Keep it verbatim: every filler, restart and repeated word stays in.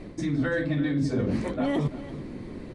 Seems very conducive.